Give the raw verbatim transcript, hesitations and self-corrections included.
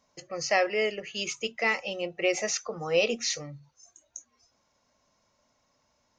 responsable de logística en empresas como Ericsson.